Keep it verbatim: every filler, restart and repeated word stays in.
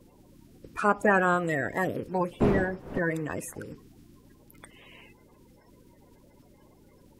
pop that on there and it will adhere very nicely.